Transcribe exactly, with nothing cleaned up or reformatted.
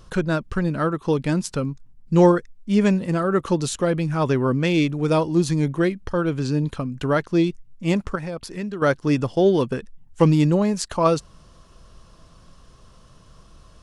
could not print an article against him, nor even an article describing how they were made, without losing a great part of his income, directly and perhaps indirectly the whole of it, from the annoyance caused